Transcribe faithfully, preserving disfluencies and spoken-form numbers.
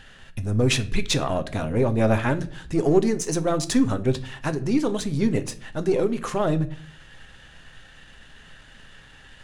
In the motion picture art gallery, on the other hand, the audience is around two hundred, and these are not a unit, and the only crime